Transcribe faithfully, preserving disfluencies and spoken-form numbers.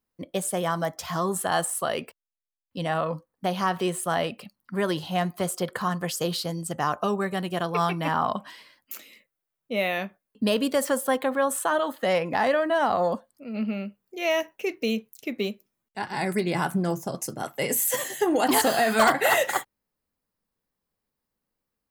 Isayama tells us, like, you know, they have these like really ham-fisted conversations about, oh, we're going to get along now. Yeah. Maybe this was like a real subtle thing. I don't know. Mm-hmm. Yeah, could be. Could be. I really have no thoughts about this whatsoever.